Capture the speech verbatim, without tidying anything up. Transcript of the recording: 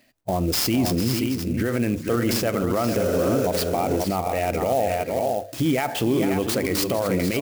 on the season. season. Driven in thirty-seven runs at a leadoff spot is not bad at all. He absolutely looks like a starting